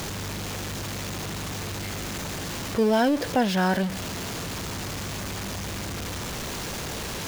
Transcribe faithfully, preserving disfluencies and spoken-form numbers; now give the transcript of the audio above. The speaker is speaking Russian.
Пылают пожары.